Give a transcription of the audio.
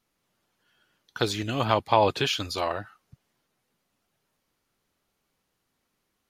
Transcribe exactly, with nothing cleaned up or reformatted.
'Cause you know how politicians are.